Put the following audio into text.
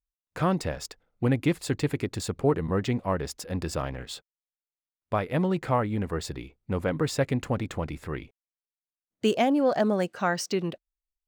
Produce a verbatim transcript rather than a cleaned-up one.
Contest: Win a gift certificate to support emerging artists and designers. By Emily Carr University, November second, twenty twenty-three. The annual Emily Carr Student